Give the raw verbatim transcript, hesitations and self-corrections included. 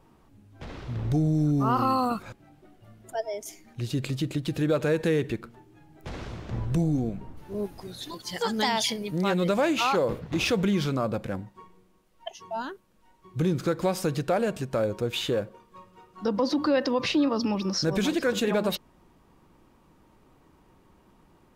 Бу. Падает. Летит, летит, летит, ребята, это эпик. Бум. О, господи, ну, она еще не падает. Не, ну давай еще, а? еще ближе надо прям. Хорошо. Блин, как классно детали отлетают вообще. Да базукой это вообще невозможно сломать. Напишите, короче, ребята...